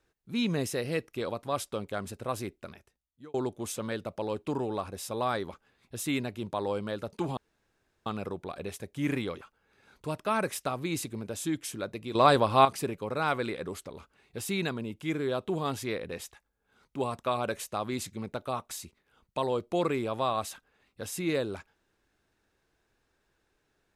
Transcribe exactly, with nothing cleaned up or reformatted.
Viimeiseen hetkeen ovat vastoinkäymiset rasittaneet. Joulukuussa meiltä paloi Turunlahdessa laiva, ja siinäkin paloi meiltä tuhannen rupla edestä kirjoja. tuhatkahdeksansataaviisikymmentä syksyllä teki laiva haaksirikon Rääveli-edustalla, ja siinä meni kirjoja tuhansien edestä. tuhatkahdeksansataaviisikymmentäkaksi paloi Pori ja Vaasa, ja siellä